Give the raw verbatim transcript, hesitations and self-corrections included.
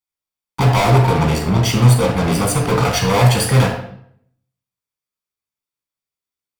Po pádu komunismu činnost organizace pokračovala v České republice.